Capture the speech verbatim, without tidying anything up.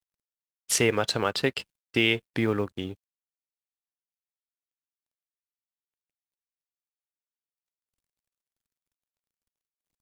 C. Mathematik, D. Biologie.